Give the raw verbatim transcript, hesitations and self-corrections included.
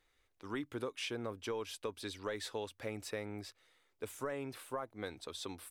The reproduction of George Stubbs's racehorse paintings, the framed fragment of some